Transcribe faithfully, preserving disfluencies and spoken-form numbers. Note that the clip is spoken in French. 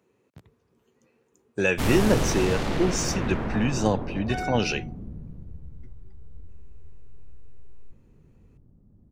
La ville attire aussi de plus en plus d'étrangers.